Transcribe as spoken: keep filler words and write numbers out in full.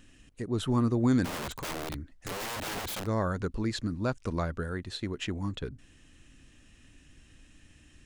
It was one of the women who was calling. A cigar, the policeman left the library to see what she wanted.